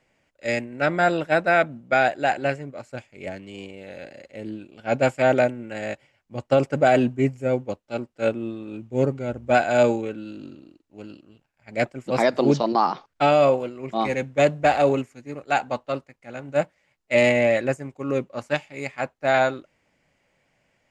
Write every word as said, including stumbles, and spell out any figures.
انما الغدا ب... لا لازم يبقى صحي يعني. آه، الغدا فعلا، آه، بطلت بقى البيتزا وبطلت البرجر بقى وال... والحاجات الفاست الحاجات فود. المصنعة. اه وال- اه. والكريبات بقى والفطير، لا بطلت الكلام ده. آه لازم كله يبقى صحي حتى.